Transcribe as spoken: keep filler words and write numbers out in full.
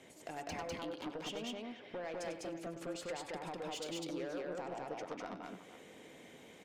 uh, Tower Ink Publishing, where I take them from first draft to published in a year without all the drama.